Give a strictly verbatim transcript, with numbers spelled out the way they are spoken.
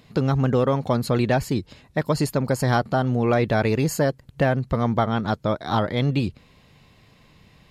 tengah mendorong konsolidasi ekosistem kesehatan mulai dari riset dan pengembangan atau R and D.